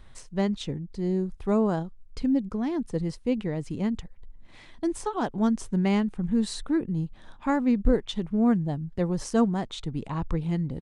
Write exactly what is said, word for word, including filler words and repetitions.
ventured to throw a timid glance at his figure as he entered, and saw at once the man from whose scrutiny Harvey Birch had warned them there was so much to be apprehended.